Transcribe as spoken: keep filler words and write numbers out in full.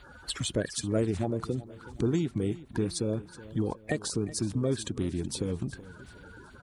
With respect to Lady Hamilton, believe me, dear sir, your Excellency's most obedient servant,